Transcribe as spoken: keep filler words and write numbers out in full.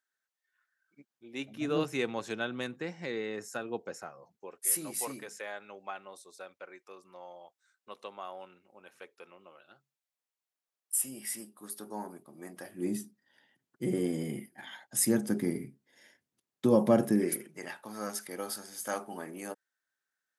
Líquidos y emocionalmente eh, es algo pesado, porque sí, no porque sí. sean humanos o sean perritos no, no toma un, un efecto en uno, ¿verdad? Sí, sí, justo como me comentas, Luis. Eh, ah, es cierto que tú, aparte de, de las cosas asquerosas, has estado con el miedo.